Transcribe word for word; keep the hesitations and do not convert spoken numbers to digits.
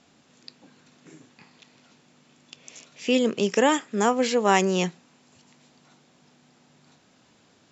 фильм игра на выживание